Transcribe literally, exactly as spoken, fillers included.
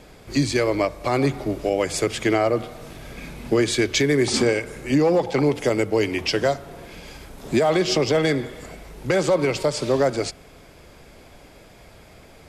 Izjavama paniku ovaj srpski narod, koji se, čini mi se, i ovog trenutka ne boji ničega. Ja lično želim, bez obzira šta se događa